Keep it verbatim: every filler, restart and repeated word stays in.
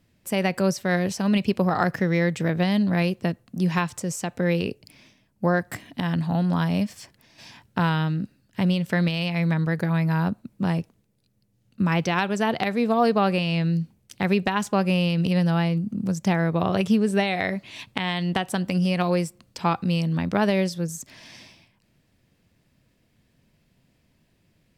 Say that goes for so many people who are career driven, right? That you have to separate work and home life. Um, I mean, for me, I remember growing up, like my dad was at every volleyball game, every basketball game, even though I was terrible, like he was there. And that's something he had always taught me and my brothers was